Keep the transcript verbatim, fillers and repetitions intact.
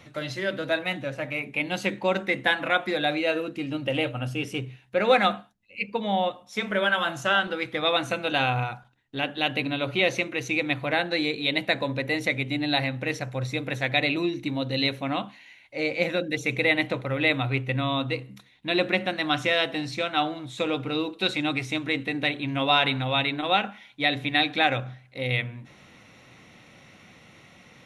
Coincido totalmente, o sea, que, que no se corte tan rápido la vida de útil de un teléfono, sí, sí. Pero bueno, es como siempre van avanzando, ¿viste? Va avanzando la, la, la tecnología, siempre sigue mejorando y, y en esta competencia que tienen las empresas por siempre sacar el último teléfono, eh, es donde se crean estos problemas, ¿viste? No, de- no le prestan demasiada atención a un solo producto, sino que siempre intentan innovar, innovar, innovar y al final, claro. eh,